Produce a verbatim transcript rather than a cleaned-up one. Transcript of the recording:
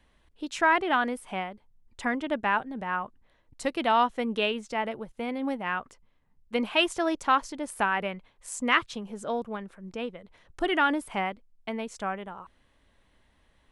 He tried it on his head, turned it about and about, took it off and gazed at it within and without, then hastily tossed it aside and, snatching his old one from David, put it on his head, and they started off.